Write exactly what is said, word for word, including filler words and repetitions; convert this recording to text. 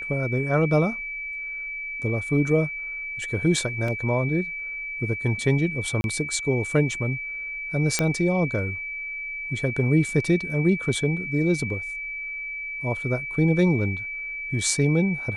uh, the Arabella, the La Foudre, which Cahusac now commanded, with a contingent of some six score Frenchmen, and the Santiago, which had been refitted and rechristened the Elizabeth, after that Queen of England, whose seamen had